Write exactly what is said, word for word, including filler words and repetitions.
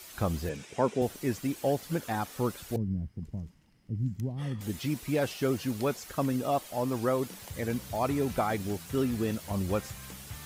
comes in. Parkwolf is the ultimate app for exploring national parks. As you drive, the G P S shows you what's coming up on the road, and an audio guide will fill you in on what's